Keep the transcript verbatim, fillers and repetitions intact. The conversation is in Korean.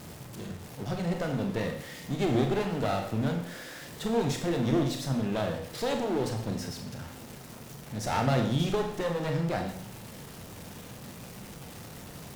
예, 확인했다는 건데 이게 왜 그랬는가 보면 천구백육십팔 년 일월 이십삼일 날 푸에블로 사건이 있었습니다. 그래서 아마 이것 때문에 한 게 아닐까.